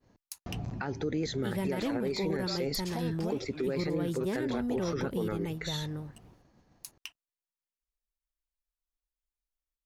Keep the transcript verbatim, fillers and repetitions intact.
El turisme i els serveis financers constitueixen importants recursos econòmics.